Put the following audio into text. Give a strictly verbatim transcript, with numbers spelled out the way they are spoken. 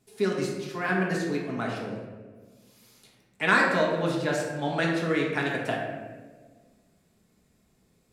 feel this tremendous weight on my shoulder. And I thought it was just momentary panic attack.